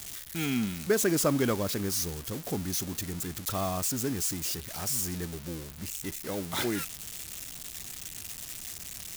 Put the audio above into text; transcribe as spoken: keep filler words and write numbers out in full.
Hmm. Bese ke samukela kahle ngesizotha ukukhombisa ukuthi ke mfethu cha size ngesihle asizile ngobubi. Yawumfowethu.